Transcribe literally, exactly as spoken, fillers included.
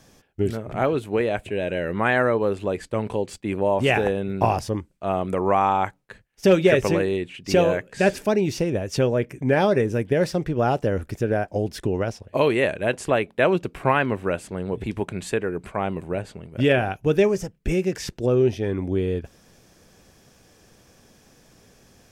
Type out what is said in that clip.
No, I was way after that era. My era was like Stone Cold Steve Austin. Yeah, awesome. Um, The Rock. So yeah, Triple so, H, D X. So that's funny you say that. So like nowadays, like there are some people out there who consider that old school wrestling. Oh yeah, that's like that was the prime of wrestling. What people consider the prime of wrestling. Back yeah, then. Well, there was a big explosion with